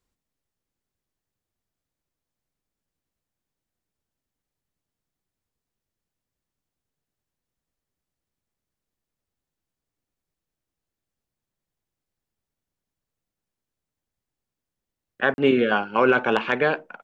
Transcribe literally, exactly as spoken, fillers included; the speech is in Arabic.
يا ابني هقول لك على حاجة.